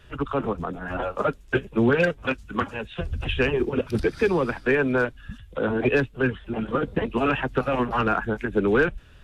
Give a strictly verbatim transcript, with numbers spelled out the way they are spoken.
بالقانون معناها رد النواب رد معناها السنه التشريعيه الاولى حدثت كان واضح بيان رئاسه مجلس النواب واضح التضامن معنا احنا ثلاثه نواب